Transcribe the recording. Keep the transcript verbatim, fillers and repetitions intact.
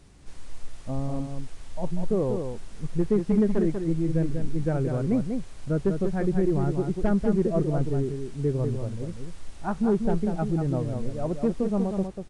अफिसको उसले चाहिँ सिग्नेचर एकजनाले गर्ने र त्यस पछाडि फेरि उहाँको स्टाम्प चाहिँ फेरि अर्को मान्छेले गर्नुपर्ने, आफ्नो स्टाम्पिङ आफूले नगर्ने। अब त्यस्तोसम्म त